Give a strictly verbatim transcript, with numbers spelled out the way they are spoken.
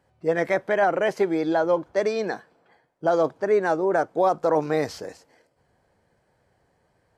Tiene que esperar recibir la doctrina. La doctrina dura cuatro meses.